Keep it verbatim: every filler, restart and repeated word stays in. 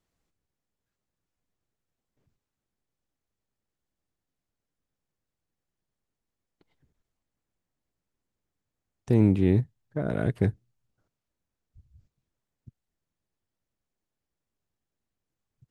Entendi. Caraca.